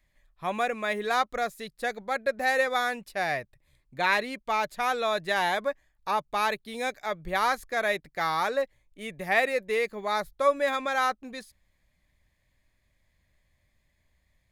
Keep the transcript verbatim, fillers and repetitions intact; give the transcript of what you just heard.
हमर महिला प्रशिक्षक बड्ड धैर्यवान छथि, गाड़ी पाछाँ लऽ जायब आ पार्किंगक अभ्यास करैत काल ई धैर्य देखि वास्तवमे हमर आत्मविश्वास बढ़ि गेल।